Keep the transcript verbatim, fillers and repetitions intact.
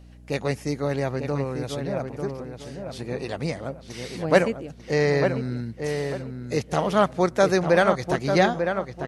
que coincide con Elías Bendodo y la señora, por cierto. Así que, y la mía, claro. Bueno, eh, bueno eh, eh, estamos a las puertas de un verano que está aquí ya.